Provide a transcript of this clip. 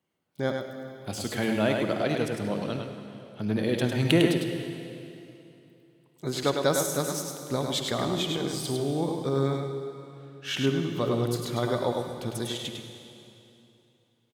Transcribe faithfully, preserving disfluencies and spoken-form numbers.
Ja. Hast du keine Nike- oder Adidas-Klamotten an, haben deine Eltern kein Geld. Also ich glaube, das, das ist, glaube ich, gar nicht mehr so äh, schlimm, weil heutzutage auch tatsächlich die